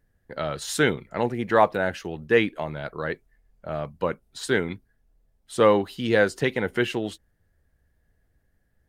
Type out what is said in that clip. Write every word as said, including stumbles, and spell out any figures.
uh, soon. I don't think he dropped an actual date on that, right? Uh, but soon. So he has taken officials